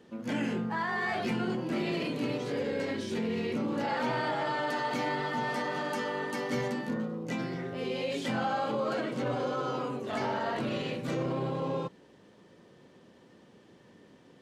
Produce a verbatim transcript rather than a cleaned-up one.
Eljutni dicsőség urán, és ahogy csongtánító.